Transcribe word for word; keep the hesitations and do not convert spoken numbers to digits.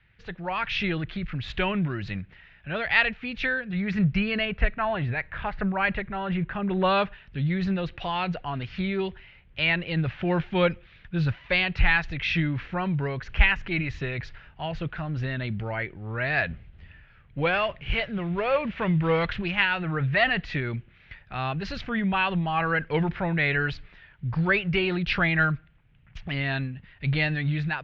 rock shield to keep from stone bruising. Another added feature, they're using D N A technology, that custom ride technology you've come to love. They're using those pods on the heel and in the forefoot. This is a fantastic shoe from Brooks. Cask eighty-six also comes in a bright red. Well, hitting the road from Brooks, we have the Ravenna two. Uh, this is for you mild to moderate overpronators. Great daily trainer. And again, they're using that